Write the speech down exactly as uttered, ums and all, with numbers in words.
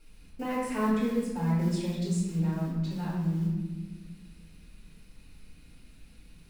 Max half turned his back and stretched his feet out to that home.